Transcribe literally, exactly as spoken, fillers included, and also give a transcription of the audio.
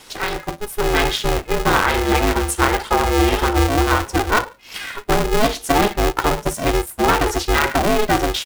Kleingruppen von Menschen über einen längeren Zeitraum, mehrere Monate ab. Und nicht selten kommt es eben vor, dass ich merke, oh, da sind